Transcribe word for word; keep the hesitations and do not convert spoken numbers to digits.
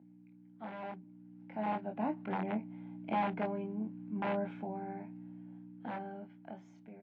um, kind of a back burner and going more for of a spirit.